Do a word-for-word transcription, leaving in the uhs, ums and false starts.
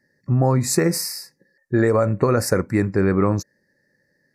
Moisés levantó la serpiente de bronce